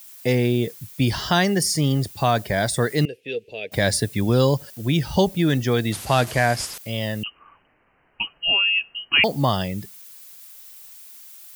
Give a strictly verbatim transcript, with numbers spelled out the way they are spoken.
a behind-the-scenes podcast, or in-the-field podcast, if you will. We hope you enjoy these podcasts and don't mind